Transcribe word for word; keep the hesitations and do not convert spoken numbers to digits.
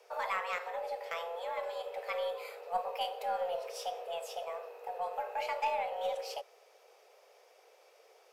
ফলে আমি এখনো কিছু খাইনিও, আমি একটুখানি গপুকে একটু মিল্কশেক দিয়েছিলাম। তো গপুর প্রসাদের ওই মিল্কশেক